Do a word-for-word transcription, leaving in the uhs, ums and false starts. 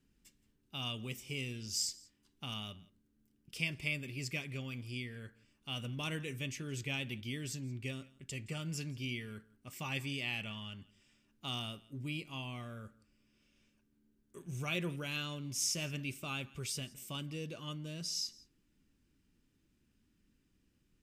uh, with his uh, campaign that he's got going here. Uh, the Modern Adventurer's Guide to Gears and Gun- to Guns and Gear, a five E add-on. Uh, we are right around seventy-five percent funded on this.